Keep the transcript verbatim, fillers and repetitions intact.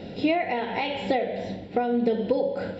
Here are excerpts from the book